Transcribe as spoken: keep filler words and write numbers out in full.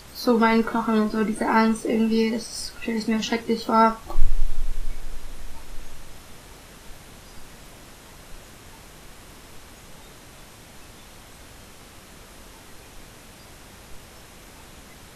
zu meinen Knochen und so, diese Angst irgendwie, das stelle ich mir schrecklich vor.